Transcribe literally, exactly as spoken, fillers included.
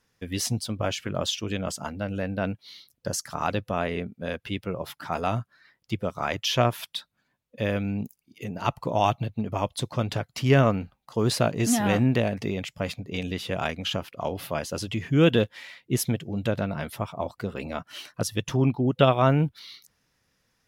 Wir wissen zum Beispiel aus Studien aus anderen Ländern, dass gerade bei äh, People of Color die Bereitschaft, ähm, einen Abgeordneten überhaupt zu kontaktieren, größer ist, ja. wenn der die entsprechend ähnliche Eigenschaft aufweist. Also die Hürde ist mitunter dann einfach auch geringer. Also wir tun gut daran,